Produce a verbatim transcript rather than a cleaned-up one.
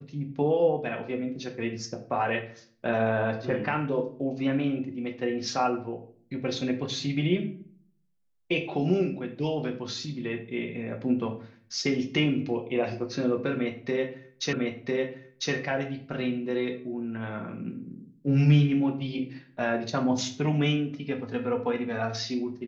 tipo, beh, ovviamente cercherei di scappare, eh, Mm. cercando ovviamente di mettere in salvo più persone possibili e comunque dove possibile, e, e appunto se il tempo e la situazione lo permette, permette, cercare di prendere un, um, un minimo di, eh, diciamo, strumenti che potrebbero poi rivelarsi utili